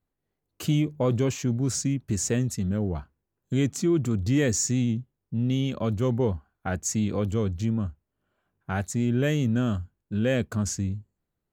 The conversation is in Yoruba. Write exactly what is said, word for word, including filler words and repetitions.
kí ọjọ́ ṣubú sí pìsẹ́ǹtì mẹ́wàá. Retí òjò díẹ̀ sí i ní Ọjọ́bọ̀ àti ọjọ́ Jímọ̀, àti lẹ́yìn náà lẹ́ẹ̀kan sí